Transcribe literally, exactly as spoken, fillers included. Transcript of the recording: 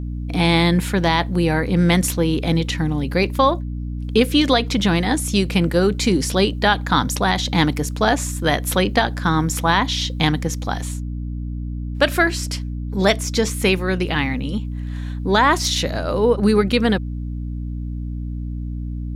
And for that, we are immensely and eternally grateful. If you'd like to join us, you can go to slate.com slash amicus plus. That's slate.com slash amicus plus. But first, let's just savor the irony. Last show, we were given a